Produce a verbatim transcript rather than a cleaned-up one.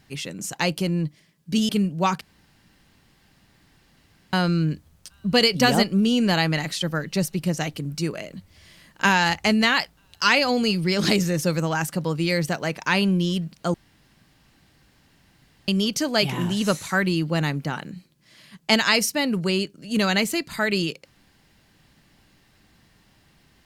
I can be, can walk. Um, but it doesn't yep. mean that I'm an extrovert just because I can do it. Uh, and that I only realized this over the last couple of years that like I need a, I need to like yes. leave a party when I'm done. And I spend way, you know, and I say party,